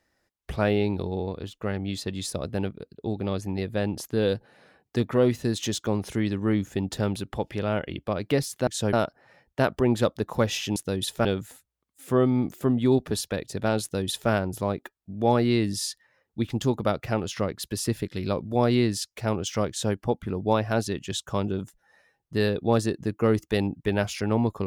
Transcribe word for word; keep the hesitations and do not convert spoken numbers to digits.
playing, or as Graham, you said, you started then organising the events, the the growth has just gone through the roof in terms of popularity. But I guess that so that that brings up the questions, those fans, of from from your perspective as those fans, like, why is, we can talk about Counter-Strike specifically, like, why is Counter-Strike so popular? Why has it just kind of, the why has it the growth been been astronomical?